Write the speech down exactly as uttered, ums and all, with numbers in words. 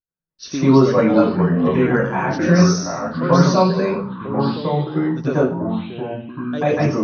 She was like a bigger actress or something. Or something. The, I, I